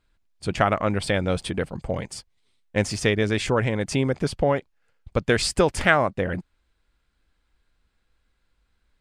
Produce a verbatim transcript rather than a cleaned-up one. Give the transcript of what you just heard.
So try to understand those two different points. N C State is a shorthanded team at this point, but there's still talent there.